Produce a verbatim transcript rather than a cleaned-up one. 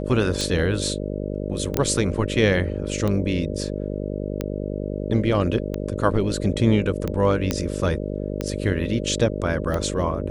foot of the stairs was a rustling portiere of strung beads, and beyond it, the carpet was continued up the broad, easy flight, secured at each step by a brass rod.